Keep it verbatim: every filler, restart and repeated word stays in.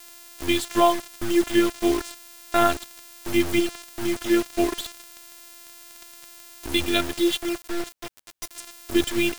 V strong nuclear force and V weak nuclear force. The gravitational force between